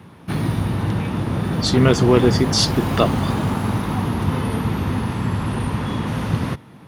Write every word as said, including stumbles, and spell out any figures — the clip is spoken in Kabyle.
Sima twala-t-id seg ṭṭaq.